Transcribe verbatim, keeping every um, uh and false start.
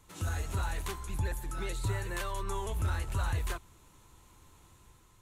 Nightlife, od biznesy w mieście neonów. Nightlife.